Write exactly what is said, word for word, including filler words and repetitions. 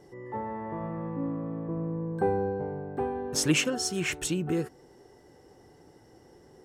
Slyšel jsi již příběh